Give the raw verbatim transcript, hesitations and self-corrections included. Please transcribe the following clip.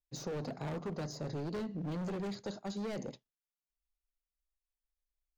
It soarte auto dat se ride minder wichtich as earder.